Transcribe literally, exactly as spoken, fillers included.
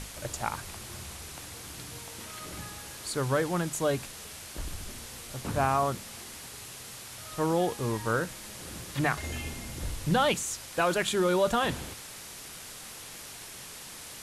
attack. So right when it's like about to roll over. Now, nice! That was actually really well timed.